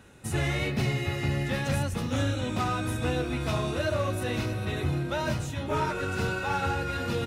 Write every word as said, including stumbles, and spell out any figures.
Singing, just a little bobsled, we call it Old Saint Nick, but you walk into